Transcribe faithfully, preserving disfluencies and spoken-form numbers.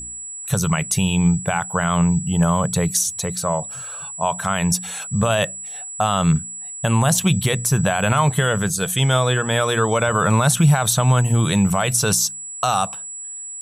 because of my team background, you know, it takes takes all all kinds. But um, unless we get to that, and I don't care if it's a female leader, male leader, whatever, unless we have someone who invites us up